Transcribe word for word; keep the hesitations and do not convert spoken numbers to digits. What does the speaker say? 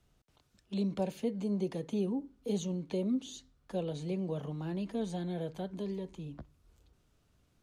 L'imperfet d'indicatiu és un temps que les llengües romàniques han heretat del llatí.